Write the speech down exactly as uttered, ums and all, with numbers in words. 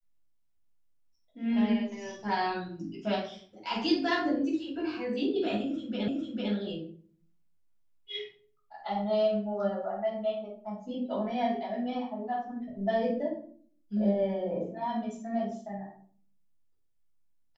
امم. آآ ف ف أكيد بقى بدل أنتِ بتحبي الحزين يبقى أكيد بتحبي أكيد بتحبي أنغام. أنغام و وآمال ماهر، كان في أغنية لآمال ماهر حزينة أصلًا باحبها جدًا، إمم. آآ اسمها من السنة للسنة.